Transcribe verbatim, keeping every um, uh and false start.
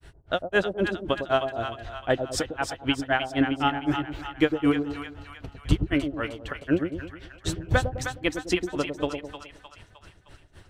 Uh, this one is, but uh, I just have to be crafting and um, go do it during your turn. Just get to see the